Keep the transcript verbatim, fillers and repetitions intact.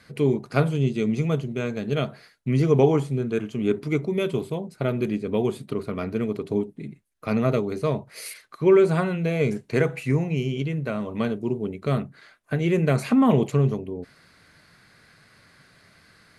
또 단순히 이제 음식만 준비하는 게 아니라 음식을 먹을 수 있는 데를 좀 예쁘게 꾸며줘서 사람들이 이제 먹을 수 있도록 잘 만드는 것도 더 가능하다고 해서 그걸로 해서 하는데 대략 비용이 일 인당 얼마냐 물어보니까 한 일 인당 삼만 오천 원 정도